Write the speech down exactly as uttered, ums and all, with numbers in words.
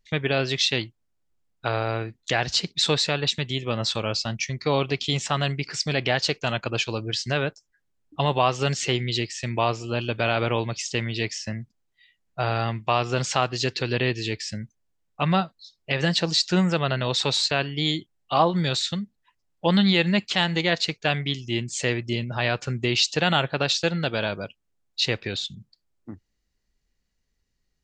Ve birazcık şey, e, gerçek bir sosyalleşme değil bana sorarsan. Çünkü oradaki insanların bir kısmıyla gerçekten arkadaş olabilirsin, evet. Ama bazılarını sevmeyeceksin, bazılarıyla beraber olmak istemeyeceksin. Ee, Bazılarını sadece tolere edeceksin. Ama evden çalıştığın zaman hani o sosyalliği almıyorsun. Onun yerine kendi gerçekten bildiğin, sevdiğin, hayatını değiştiren arkadaşlarınla beraber şey yapıyorsun. Hı.